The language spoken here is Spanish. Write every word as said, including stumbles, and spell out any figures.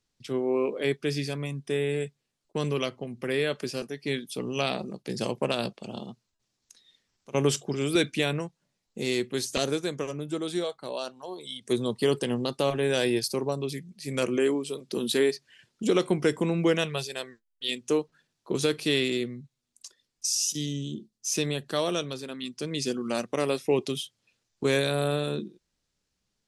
Yo eh, precisamente cuando la compré, a pesar de que solo la, la pensaba para, para, para los cursos de piano, eh, pues tarde o temprano yo los iba a acabar, ¿no? Y pues no quiero tener una tablet ahí estorbando sin, sin darle uso. Entonces yo la compré con un buen almacenamiento, cosa que si se me acaba el almacenamiento en mi celular para las fotos, pueda